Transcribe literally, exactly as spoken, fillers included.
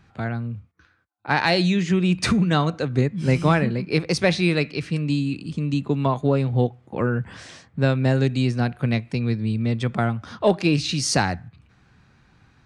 parang I, I usually tune out a bit. Like what? Like if especially like if hindi hindi ko makuha yung hook or the melody is not connecting with me, medyo parang okay, she's sad.